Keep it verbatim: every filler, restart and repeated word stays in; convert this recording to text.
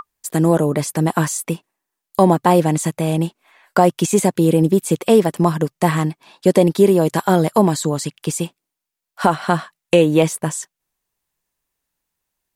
nuoruudestamme asti. Oma päivänsäteeni, kaikki sisäpiirin vitsit eivät mahdu tähän, joten kirjoita alle oma suosikkisi. Haha, ei jestas.